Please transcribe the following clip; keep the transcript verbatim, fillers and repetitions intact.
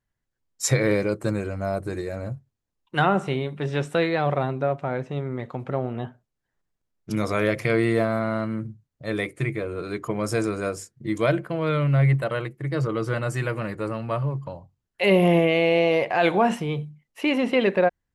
Severo tener una batería, ¿no? No, sí, pues yo estoy ahorrando para ver si me compro una. No sabía que habían eléctricas. ¿Cómo es eso? O sea, es igual como una guitarra eléctrica, solo suena así, la conectas a un bajo, como. Eh, algo así. Sí, sí, sí, literal.